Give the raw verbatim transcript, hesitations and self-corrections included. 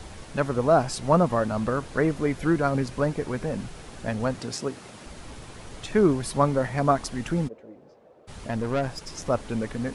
Nevertheless, one of our number bravely threw down his blanket within, and went to sleep. Two swung their hammocks between the trees, and the rest slept in the canoe.